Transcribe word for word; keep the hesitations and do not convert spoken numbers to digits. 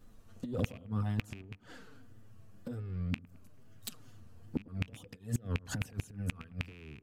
die auf einmal halt so ähm, man doch Elsa-Prinzessin sein will.